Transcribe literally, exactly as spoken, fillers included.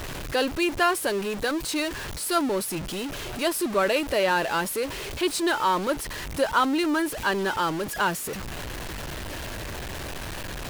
کلپیتا سنگیتم چھِ سۄ موسیقی یۄسہٕ گۄڈَے تیار آسہِ ہیٚچھنہٕ آمٕژ تہٕ عملہِ منٛز اننہٕ آمٕژ آسہِ۔